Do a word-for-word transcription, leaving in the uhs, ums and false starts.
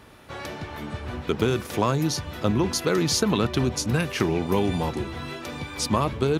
The bird flies and looks very similar to its natural role model. Smart Bird